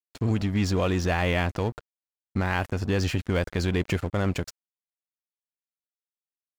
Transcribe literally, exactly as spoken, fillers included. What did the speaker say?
úgy vizualizáljátok már, tehát hogy ez is egy következő lépcsőfok, nem csak